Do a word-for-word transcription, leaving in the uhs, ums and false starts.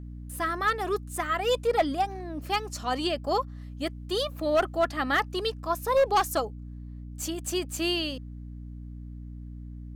सामानहरू चारैतिर ल्याङफ्याङ छरिएको यति फोहोर कोठामा तिमी कसरी बस्छौ? छिः छिः छिः!